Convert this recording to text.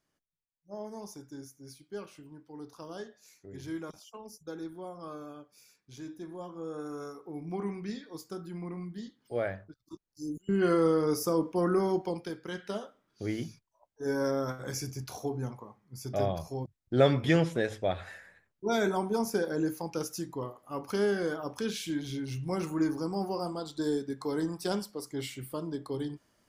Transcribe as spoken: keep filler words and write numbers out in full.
Non, non, c'était c'était super. Je suis venu pour le travail et Oui. j'ai eu la chance d'aller voir. Euh, j'ai été voir euh, au Morumbi, au stade du Morumbi. Ouais. J'ai vu euh, Sao Paulo, Ponte Preta Oui. et, euh, et c'était trop bien, quoi. C'était Oh. trop. L'ambiance, n'est-ce pas? Ouais, l'ambiance, elle, elle est fantastique, quoi. Après, après je, suis- je- je- moi, je voulais vraiment voir un match des, des Corinthians parce que je suis fan des Corinthians.